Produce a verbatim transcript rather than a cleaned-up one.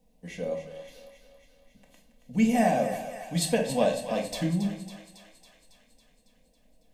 show. We have, we spent what, like two,